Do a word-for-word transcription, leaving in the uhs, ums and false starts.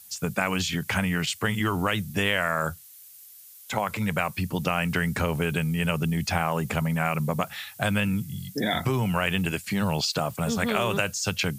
So that that was your kind of your spring. You're right there talking about people dying during COVID and, you know, the new tally coming out and blah, blah. And then yeah. boom, right into the funeral stuff. And I was mm-hmm. like, oh, that's such a